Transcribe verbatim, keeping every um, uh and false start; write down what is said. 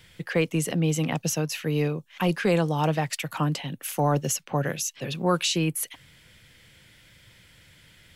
to create these amazing episodes for you, I create a lot of extra content for the supporters. There's worksheets.